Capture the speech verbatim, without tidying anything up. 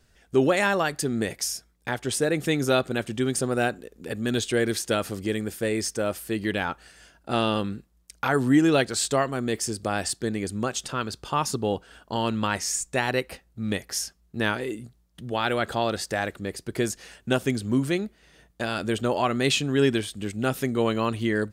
The way I like to mix, after setting things up and after doing some of that administrative stuff of getting the phase stuff figured out, um, I really like to start my mixes by spending as much time as possible on my static mix. Now, why do I call it a static mix? Because nothing's moving. Uh, there's no automation really. There's there's nothing going on here